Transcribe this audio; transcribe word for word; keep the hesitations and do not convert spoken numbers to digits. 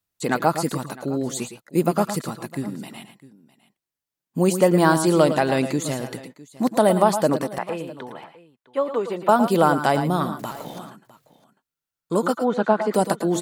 Siinä kaksituhattakuusi kaksituhattakymmenen. Muistelmia on silloin tällöin kyselty, mutta olen vastannut, että ei tule. Joutuisin vankilaan tai maanpakoon. Lokakuussa kaksituhattakuusi